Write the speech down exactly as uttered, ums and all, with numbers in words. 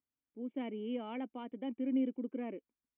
பூசாரி ஆளை பார்த்துதான் திருநீர் குடுக்குறாரு.